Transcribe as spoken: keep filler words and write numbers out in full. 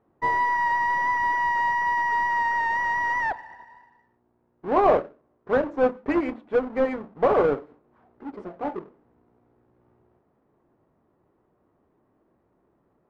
Look! Princess Peach just gave birth. Peach is a puppy.